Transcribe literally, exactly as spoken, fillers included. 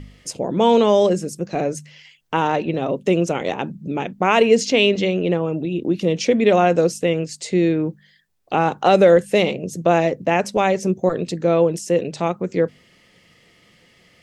it's hormonal? Is this because, uh, you know, things aren't, uh, my body is changing, you know, and we, we can attribute a lot of those things to uh, other things. But that's why it's important to go and sit and talk with your